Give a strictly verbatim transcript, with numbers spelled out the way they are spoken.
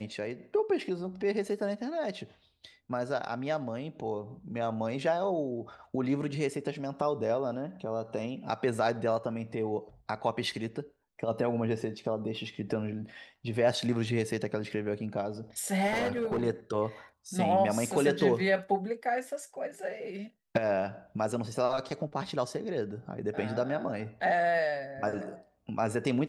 Aí eu pesquiso receita na internet. Mas a, a minha mãe, pô, minha mãe já é o, o livro de receitas mental dela, né? Que ela tem, apesar dela também ter o- a cópia escrita, que ela tem algumas receitas que ela deixa escritas nos diversos livros de receita que ela escreveu aqui em casa. Ela Sério? coletou. Sim, minha mãe Nossa, você coletou. devia publicar essas coisas aí. Mas eu não sei se ela quer compartilhar o segredo. Aí depende da minha Ah, mãe. Mas, é. mas tem